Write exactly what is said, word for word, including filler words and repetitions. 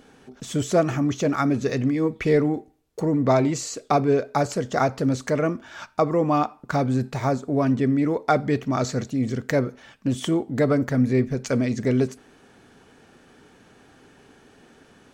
ስልሳ ወሓሙሽተ ዓመት ዘዕድሚኡ ፔሩ ክሩምባሊስ ኣብ ዓሰርተ ትሽዓተ መስከረም ኣብ ሮማ ካብ ዝተሓዝ እዋን ጀሚሩ ኣብ ቤት ማእሰርቲ ይዝርከብ ንሱ ገበን ከም ዘይፈጸመ ይዝገልጽ